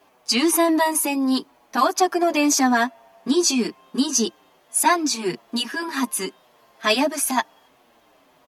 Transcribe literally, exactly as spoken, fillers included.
じゅうさんばん線に到着の電車はにじゅうにじさんじゅうにふん発はやぶさ。